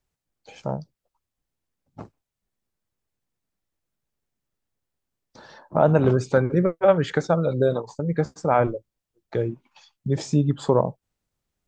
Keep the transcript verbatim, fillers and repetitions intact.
فاهم. انا اللي مستنيه بقى مش كاس العالم للانديه، انا مستني كاس العالم الجاي. نفسي يجي بسرعه.